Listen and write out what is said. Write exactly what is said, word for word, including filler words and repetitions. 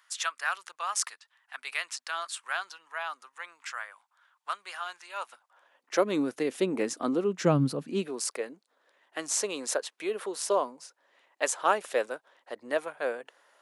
jumped out of the basket and began to dance round and round the ring trail, one behind the other, drumming with their fingers on little drums of eagle skin, and singing such beautiful songs as High Feather had never heard.